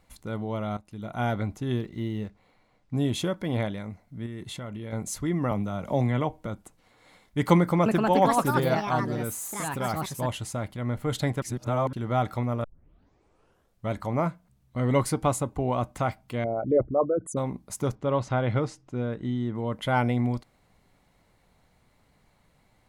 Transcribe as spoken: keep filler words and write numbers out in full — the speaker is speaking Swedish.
efter vårat lilla äventyr i Nyköping i helgen. Vi körde ju en swimrun där, Ångaloppet. Vi kommer komma kommer tillbaka, tillbaka till det alldeles strax, var så säkra. Men först tänkte jag att jag välkomna alla. Välkomna. Och jag vill också passa på att tacka Löplabbet som stöttar oss här i höst i vår träning mot